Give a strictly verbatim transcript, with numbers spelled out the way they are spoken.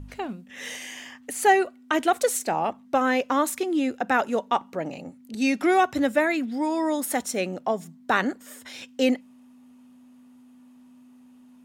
Come. So I'd love to start by asking you about your upbringing. You grew up in a very rural setting of Banff in